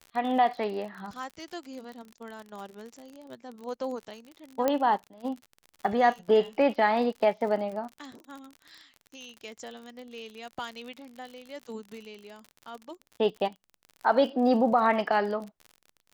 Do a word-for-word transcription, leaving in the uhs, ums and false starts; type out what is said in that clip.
ठंडा चाहिए, हाँ। खाते तो घेवर हम थोड़ा नॉर्मल सा ही है, मतलब वो तो होता ही नहीं ठंडा। कोई बात नहीं, अभी आप ठीक है। देखते जाएं ये कैसे बनेगा। हाँ ठीक है, चलो मैंने ले लिया, पानी भी ठंडा ले लिया, दूध भी ले लिया। अब ठीक है, अब एक नींबू बाहर निकाल लो।